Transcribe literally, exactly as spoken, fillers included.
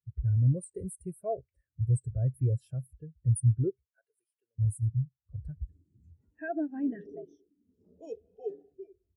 Plane musste ins T V und wusste bald, wie er es schaffte, denn zum Glück hatte Wichte Nummer sieben Kontakt. Hörbar weihnachtlich.